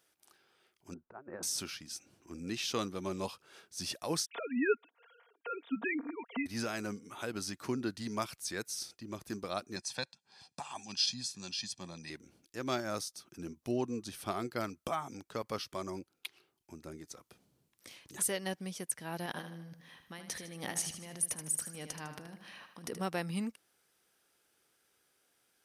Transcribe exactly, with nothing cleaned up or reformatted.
Und dann erst zu schießen. Und nicht schon, wenn man noch sich austariert, dann zu denken, okay, diese eine halbe Sekunde, die macht's jetzt, die macht den Braten jetzt fett, bam, und schießt, und dann schießt man daneben. Immer erst in den Boden sich verankern, bam, Körperspannung, und dann geht's ab. Das erinnert mich jetzt gerade an mein Training, als ich Mehrdistanz trainiert habe und immer beim Hin